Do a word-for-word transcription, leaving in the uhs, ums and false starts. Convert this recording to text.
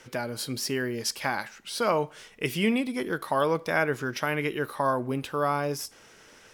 out of some serious cash. So if you need to get your car looked at, or if you're trying to get your car winterized,